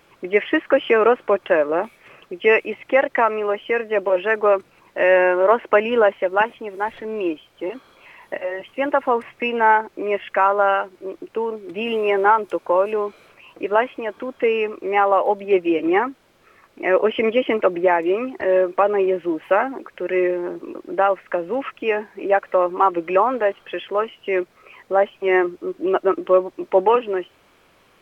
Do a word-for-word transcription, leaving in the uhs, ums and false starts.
gdzie wszystko się rozpoczęło, gdzie iskierka miłosierdzia Bożego rozpaliła się właśnie w naszym mieście. Święta Faustyna mieszkała tu w Wilnie, na Antokolu i właśnie tutaj miała objawienia, osiemdziesiąt objawień Pana Jezusa, który dał wskazówki, jak to ma wyglądać w przyszłości, właśnie pobożność